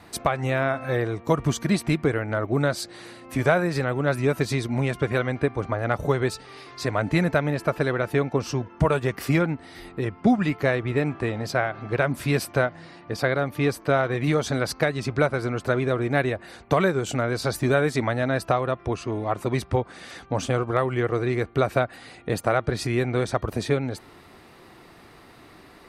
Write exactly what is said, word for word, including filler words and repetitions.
España el Corpus Christi, pero en algunas ciudades y en algunas diócesis muy especialmente, pues mañana jueves se mantiene también esta celebración con su proyección eh, pública evidente en esa gran fiesta, esa gran fiesta de Dios en las calles y plazas de nuestra vida ordinaria. Toledo es una de esas ciudades y mañana a esta hora pues su arzobispo, Monseñor Braulio Rodríguez Plaza, estará presidiendo esa procesión.